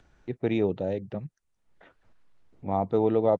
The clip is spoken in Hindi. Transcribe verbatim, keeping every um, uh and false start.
ये फ्री होता है एकदम। वहां पे वो लोग